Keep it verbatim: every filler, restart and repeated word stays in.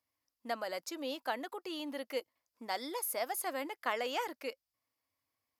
நம்ம லட்சுமி கண்ணுக்குட்டி ஈந்திருக்கு. நல்ல செவ செவன்னு களையா இருக்கு.